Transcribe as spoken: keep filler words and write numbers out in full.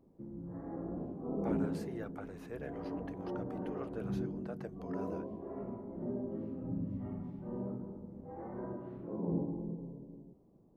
para así aparecer en los últimos capítulos de la segunda temporada.